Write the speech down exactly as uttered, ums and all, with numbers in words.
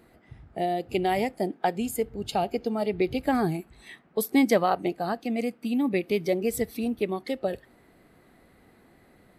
किनायतन अदी से पूछा कि तुम्हारे बेटे कहाँ हैं? उसने जवाब में कहा कि मेरे तीनों बेटे जंगे सिफ़ीन के मौके पर